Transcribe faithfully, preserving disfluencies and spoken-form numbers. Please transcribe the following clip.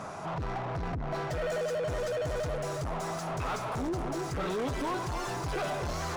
Aku berlutut.